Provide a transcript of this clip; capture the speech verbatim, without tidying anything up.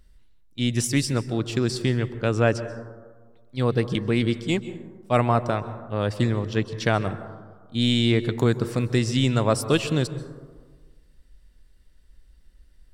И действительно получилось в фильме показать не вот такие боевики формата э, фильмов Джеки Чаном и какую-то фэнтезийно-восточную